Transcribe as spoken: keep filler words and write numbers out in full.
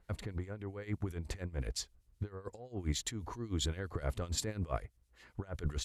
Aircraft can be underway within ten minutes. There are always two crews and aircraft on standby. Rapid response